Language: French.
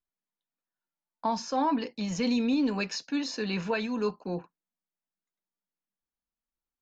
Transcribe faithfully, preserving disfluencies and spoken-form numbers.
Ensemble, ils éliminent ou expulsent les voyous locaux.